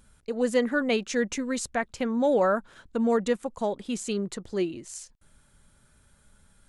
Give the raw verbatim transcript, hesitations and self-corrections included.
It was in her nature to respect him more, the more difficult he seemed to please.